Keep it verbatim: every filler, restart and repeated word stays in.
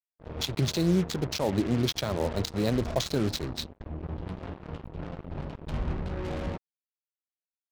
She continued to patrol the English Channel until the end of hostilities.